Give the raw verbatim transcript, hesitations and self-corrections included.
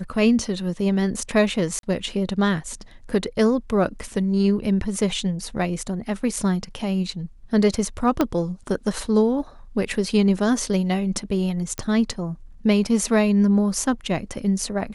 acquainted with the immense treasures which he had amassed, could ill brook the new impositions raised on every slight occasion, and it is probable that the flaw, which was universally known to be in his title, made his reign the more subject to insurrection